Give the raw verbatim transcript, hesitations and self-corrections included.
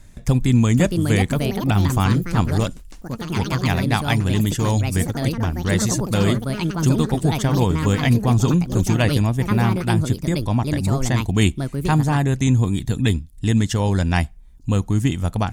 Thông tin mới nhất tin mới về nhất các cuộc đàm phán thảo luận của các nhà, các nhà lãnh đạo Anh và Liên minh châu Âu về các kịch bản Brexit sắp tới. Chúng tôi có cuộc trao đổi với anh Quang Dũng, thường trú Đài Tiếng nói Việt Nam, đang trực tiếp có mặt tại Bruxelles của Bỉ, tham gia đưa tin hội nghị thượng đỉnh Liên minh châu Âu lần này. Mời quý vị và các bạn